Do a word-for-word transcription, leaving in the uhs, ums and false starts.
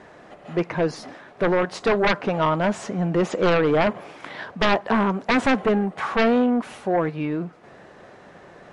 because the Lord's still working on us in this area. But um, as I've been praying for you,